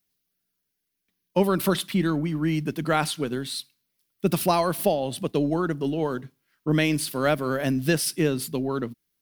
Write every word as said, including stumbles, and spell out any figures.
Over in First Peter, we read that the grass withers, that the flower falls, but the word of the Lord remains forever, and this is the word of